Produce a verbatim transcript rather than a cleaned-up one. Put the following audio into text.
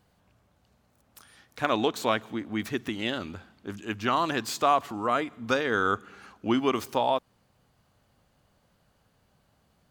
Kind of looks like we, we've hit the end. If, if John had stopped right there, we would have thought